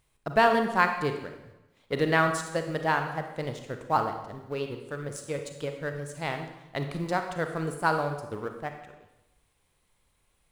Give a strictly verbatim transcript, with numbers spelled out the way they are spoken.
A bell in fact did ring. It announced that Madame had finished her toilette and waited for Monsieur to give her his hand and conduct her from the salon to the refectory.